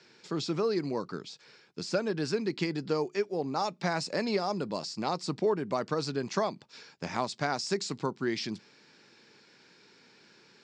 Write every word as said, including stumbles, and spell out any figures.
for civilian workers. The Senate has indicated, though, it will not pass any omnibus not supported by President Trump. The House passed six appropriations